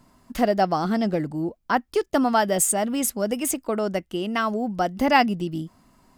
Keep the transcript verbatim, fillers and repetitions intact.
ಥರದ ವಾಹನಗಳ್ಗೂ ಅತ್ಯುತ್ತಮವಾದ ಸರ್ವಿಸ್ ಒದಗಿಸಿಕೊಡೋದಕ್ಕೆ ನಾವು ಬದ್ಧರಾಗಿದೀವಿ.